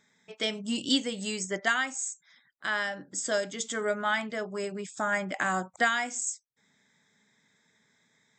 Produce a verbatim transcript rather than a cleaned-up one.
Then you either use the dice. Um, so just a reminder where we find our dice.